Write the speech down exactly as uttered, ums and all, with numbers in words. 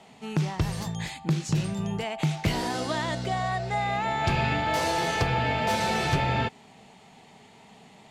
滲んで乾かない